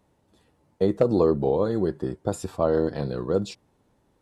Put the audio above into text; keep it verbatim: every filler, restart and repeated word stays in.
A toddler boy with a pacifier and a red shirt